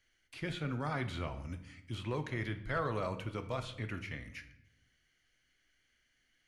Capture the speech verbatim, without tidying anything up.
Kiss and Ride Zone is located parallel to the bus interchange.